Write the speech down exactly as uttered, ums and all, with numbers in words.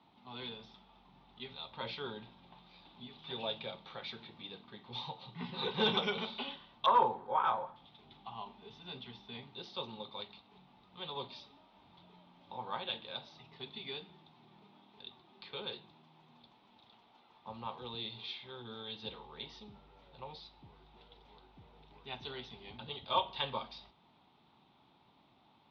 Oh, there it is. You've uh, pressured. You feel like uh, Pressure could be the prequel. Oh, wow. Oh, this is interesting. This doesn't look like... I mean, it looks alright, I guess. It could be good. It could. I'm not really sure. Is it a racing? It almost... Yeah, it's a racing game. I think... Oh, ten bucks.